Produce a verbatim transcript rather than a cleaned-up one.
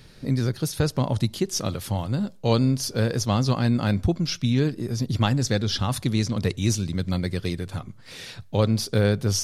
In dieser Christfestbar auch die Kids alle vorne und äh, es war so ein ein Puppenspiel. Ich meine, es wäre das Schaf gewesen und der Esel, die miteinander geredet haben. Und äh, das